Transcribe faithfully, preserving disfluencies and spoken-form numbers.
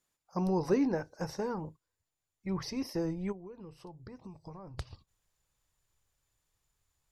Amuḍin ata iwet-it yiwen n uṣubbid meqqren.